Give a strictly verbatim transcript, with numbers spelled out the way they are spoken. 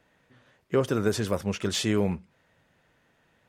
έως τριάντα τέσσερις βαθμούς Κελσίου.